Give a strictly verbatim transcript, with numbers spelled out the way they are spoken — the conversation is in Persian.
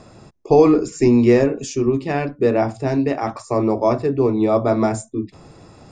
پول سینگر شروع کرد به رفتن به اقصی نقاط دنیا و مسدود